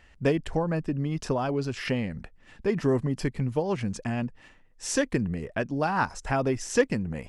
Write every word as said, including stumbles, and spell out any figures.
They tormented me till I was ashamed. They drove me to convulsions and sickened me. At last, how they sickened me!